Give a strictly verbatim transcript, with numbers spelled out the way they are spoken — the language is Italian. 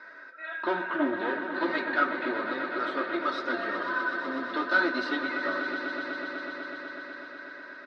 Conclude come campione la sua prima stagione con un totale di sei vittorie.